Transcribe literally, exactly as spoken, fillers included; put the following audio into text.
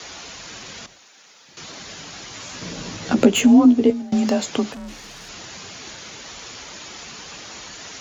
А почему он временно недоступен?